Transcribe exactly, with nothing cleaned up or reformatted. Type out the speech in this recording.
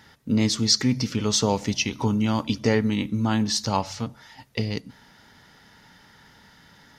Nei suoi scritti filosofici coniò i termini "mind stuff" e